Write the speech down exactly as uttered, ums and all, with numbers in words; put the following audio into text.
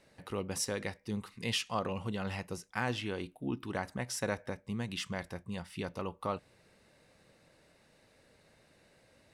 ről beszélgettünk, és arról, hogyan lehet az ázsiai kultúrát megszerettetni, megismertetni a fiatalokkal.